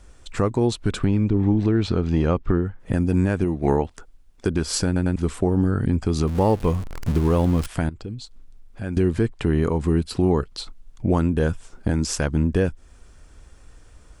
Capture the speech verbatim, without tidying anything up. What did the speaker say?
Struggles between the rulers of the upper and the netherworld, the descendant of the former into Xibalba, the realm of phantoms, and their victory over its lords, one death and seven death.